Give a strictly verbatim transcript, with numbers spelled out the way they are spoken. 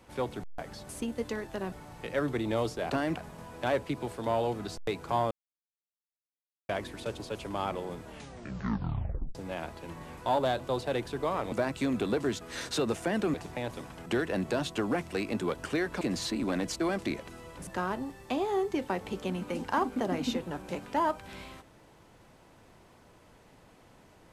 filter bags. See the dirt that I've... Everybody knows that. Timed. I have people from all over the state calling bags for such and such a model and, and that. And all that, those headaches are gone. Vacuum delivers, so the Phantom... It's a Phantom. Dirt and dust directly into a clear cup. You can see when it's to empty it. It's gotten, and if I pick anything up that I shouldn't have picked up,